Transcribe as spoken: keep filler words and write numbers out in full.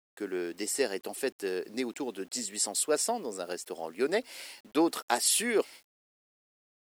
que le dessert est en fait né autour de dix-huit cent soixante dans un restaurant lyonnais. D'autres assurent